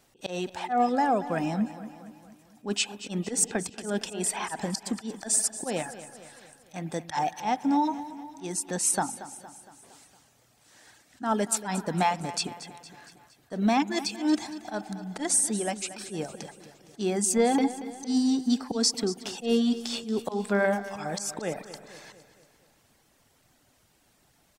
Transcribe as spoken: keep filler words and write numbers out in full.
a parallelogram, which in this particular case happens to be a square, and the diagonal is the sum. Now let's find the magnitude. The magnitude of this electric field is E equals to K Q over R squared.